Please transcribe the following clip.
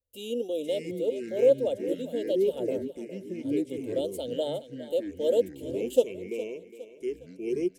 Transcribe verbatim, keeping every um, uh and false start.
तीन म्हयन्या भितर परत वाडटली खंय ताची हाडां आनी दोतोरान सांगलां तें परत घेवंक शकना.